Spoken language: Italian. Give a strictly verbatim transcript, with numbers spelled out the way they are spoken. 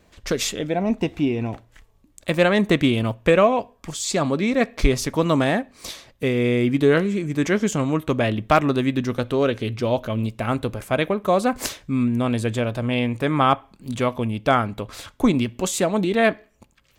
Cioè è veramente pieno. È veramente pieno, però possiamo dire che secondo me eh, i, videogiochi, i videogiochi sono molto belli. Parlo del videogiocatore che gioca ogni tanto per fare qualcosa, mh, non esageratamente, ma gioca ogni tanto. Quindi possiamo dire